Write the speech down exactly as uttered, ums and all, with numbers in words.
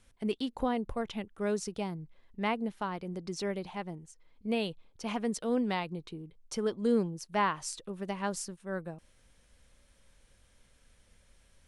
And the equine portent grows again, magnified in the deserted heavens, nay, to heaven's own magnitude, till it looms vast over the house of Virgo.